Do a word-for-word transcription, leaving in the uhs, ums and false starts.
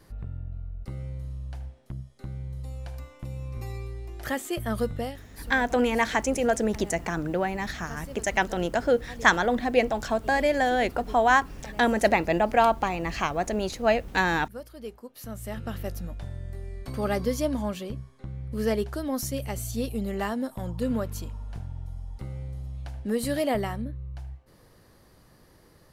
Tracer un repèreอ่าตรงนี้นะคะจริงๆเราจะมีกิจกรรมด้วยนะคะกิจกรรมตรงนี้ก็คือสามารถลงทะเบียนตรงเคาน์เตอร์ได้เลยก็เพราะว่าเออมันจะแบ่งเป็นรอบๆไปนะคะว่าจะมีช่วยอ่า Votre découpe s'insère parfaitement. Pour la deuxième rangée, vous allez commencer à scier une lame en deux moitiés. Mesurez la lame